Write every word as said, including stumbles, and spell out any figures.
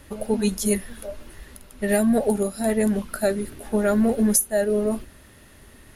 kubigiramo uruhare mukabikuramo umusaruro.